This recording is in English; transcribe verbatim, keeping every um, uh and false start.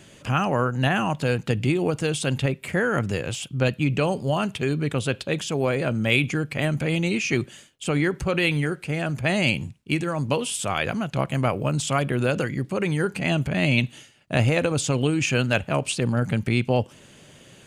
power now to, to deal with this and take care of this, but you don't want to because it takes away a major campaign issue. So you're putting your campaign either on both sides. I'm not talking about one side or the other. You're putting your campaign ahead of a solution that helps the American people.